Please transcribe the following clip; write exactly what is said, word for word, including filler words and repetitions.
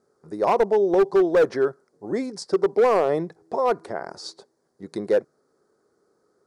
The Audible Local Ledger Reads to the Blind podcast. You can get